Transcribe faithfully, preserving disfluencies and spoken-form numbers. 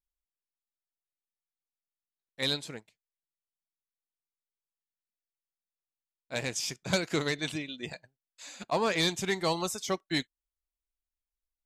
Alan Turing. Evet, şıklar kuvvetli değildi yani. Ama Alan Turing olması çok büyük